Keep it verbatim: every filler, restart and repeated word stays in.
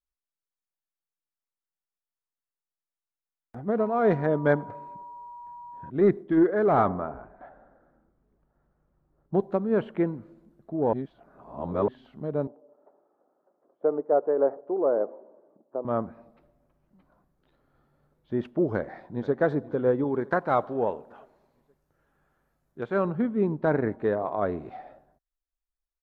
Meidän aiheemme liittyy elämään, mutta myöskin kuolemaan. Meidän se, mikä teille tulee, tämä siis puhe, niin se käsittelee juuri tätä puolta. Ja se on hyvin tärkeä aihe.